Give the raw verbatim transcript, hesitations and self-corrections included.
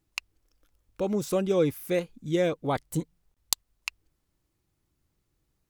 Pɔ́ mu sɔ́ndio e fɛ́ yɛ̂ wati.